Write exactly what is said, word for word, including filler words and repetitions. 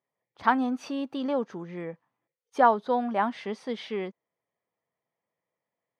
常年期第六主日，教宗良十四世